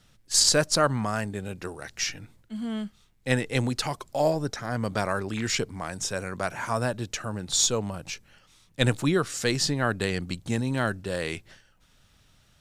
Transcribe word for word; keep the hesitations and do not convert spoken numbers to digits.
sets our mind in a direction. Mm-hmm. And and we talk all the time about our leadership mindset and about how that determines so much. And if we are facing our day and beginning our day